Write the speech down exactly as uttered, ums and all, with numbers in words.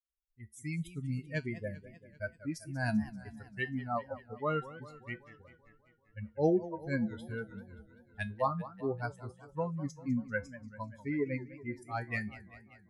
It seems to me evident that this man is a criminal of the worst description, an old offender certainly, and one who has the strongest interest in concealing his identity.